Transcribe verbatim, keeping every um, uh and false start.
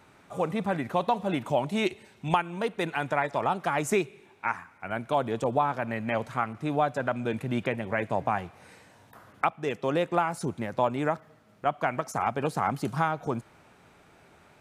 คนที่ผลิตเขาต้องผลิตของที่มันไม่เป็นอันตรายต่อร่างกายสิอ่ะอันนั้นก็เดี๋ยวจะว่ากันในแนวทางที่ว่าจะดำเนินคดีกันอย่างไรต่อไปอัปเดตตัวเลขล่าสุดเนี่ยตอนนี้รับรับการรักษาไปแล้วสามสิบห้าคน